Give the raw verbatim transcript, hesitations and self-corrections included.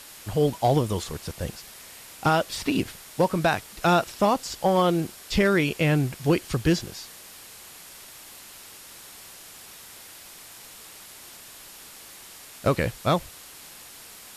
hold all of those sorts of things. Uh, Steve, welcome back. Uh, thoughts on Terry and Voight for Business? Okay, well,